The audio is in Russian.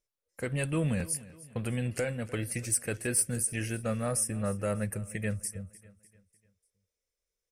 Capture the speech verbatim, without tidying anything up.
Как мне думается, фундаментальная политическая ответственность лежит на нас и на данной Конференции.